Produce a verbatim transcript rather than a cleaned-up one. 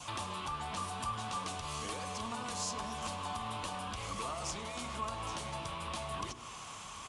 Je to náš svět, bláznivých let.